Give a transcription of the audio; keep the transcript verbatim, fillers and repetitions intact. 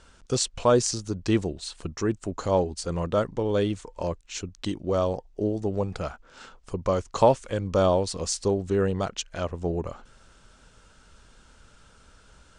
This place is the devil's for dreadful colds, and I don't believe I should get well all the winter, for both cough and bowels are still very much out of order.